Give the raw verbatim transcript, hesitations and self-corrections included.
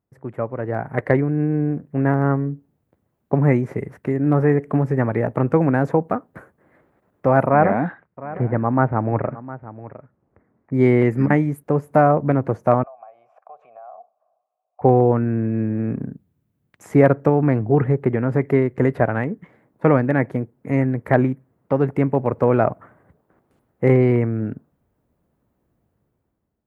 escuchado por allá. Acá hay un, una, ¿cómo se dice? Es que no sé cómo se llamaría. De pronto como una sopa, toda rara, ¿Ya? se llama mazamorra. Y es maíz tostado, bueno, tostado no, con cierto menjurje que yo no sé qué, qué le echarán ahí. Eso lo venden aquí en, en Cali todo el tiempo por todo lado. Em,